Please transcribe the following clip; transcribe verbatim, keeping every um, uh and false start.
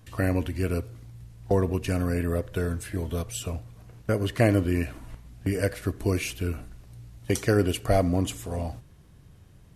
scrambled to get a portable generator up there and fueled up. So that was kind of the, the extra push to take care of this problem once for all.